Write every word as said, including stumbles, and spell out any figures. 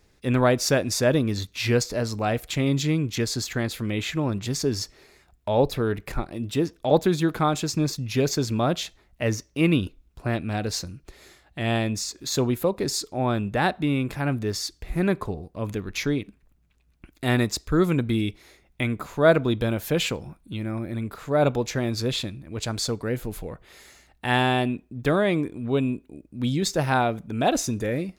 in the right set and setting is just as life-changing, just as transformational, and just as altered, just alters your consciousness just as much as any plant medicine. And so we focus on that being kind of this pinnacle of the retreat. And it's proven to be incredibly beneficial, you know, an incredible transition, which I'm so grateful for. And during when we used to have the medicine day,